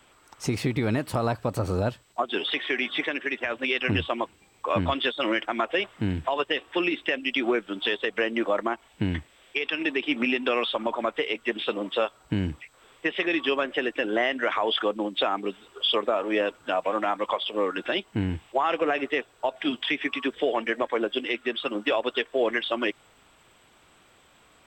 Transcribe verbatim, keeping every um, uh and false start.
six fifty भने छ लाख पचास हजार हजुर six fifty six hundred fifty thousand eight हन्ड्रेडसम्म concession हुने ठाउँमा चाहिँ अब चाहिँ फुल्ली स्ट्याम्प ड्युटी वेभ हुन्छ यो चाहिँ ब्रान्ड न्यू घरमा एट हन्ड्रेडदेखि मिलियन डलरसम्मकोमा चाहिँ एक्जेम्सन हुन्छ त्यसै गरी जो मान्छेले चाहिँ ल्यान्ड र हाउस गर्नुहुन्छ हाम्रो श्रोताहरू या भनौँ न हाम्रो कस्टमरहरूले चाहिँ उहाँहरूको लागि चाहिँ up to three fifty to four हन्ड्रेडमा पहिला जुन एक्जेम्सन हुन्थ्यो अब चाहिँ फोर हन्ड्रेडसम्म